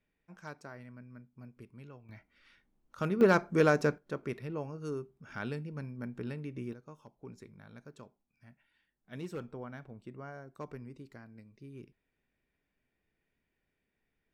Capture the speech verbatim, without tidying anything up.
ตั้งคาใจเนี่ยมันมันมันปิดไม่ลงไงคราวนี้เวลาเวลาจะจะปิดให้ลงก็คือหาเรื่องที่มันมันเป็นเรื่องดีๆแล้วก็ขอบคุณสิ่งนั้นแล้วก็จบนะอันนี้ส่วนตัวนะผมคิดว่าก็เป็นวิธีการหนึ่งที่